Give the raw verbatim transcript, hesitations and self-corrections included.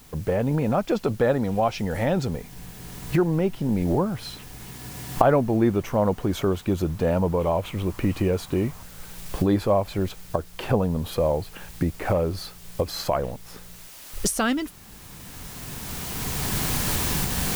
Abandoning me, and not just abandoning me and washing your hands of me. You're making me worse. I don't believe the Toronto Police Service gives a damn about officers with P T S D. Police officers are killing themselves because of silence. Simon